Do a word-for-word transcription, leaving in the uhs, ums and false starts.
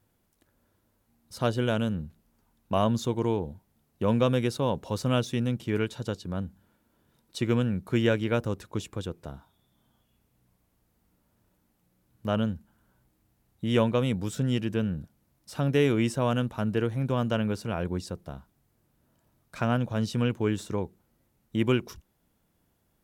사실 나는 마음속으로 영감에게서 벗어날 수 있는 기회를 찾았지만 지금은 그 이야기가 더 듣고 싶어졌다. 나는 이 영감이 무슨 일이든 상대의 의사와는 반대로 행동한다는 것을 알고 있었다. 강한 관심을 보일수록 입을 굳